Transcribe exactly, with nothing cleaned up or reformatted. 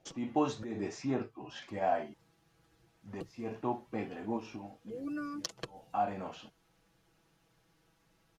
tipos de desiertos que hay: desierto pedregoso y desierto arenoso.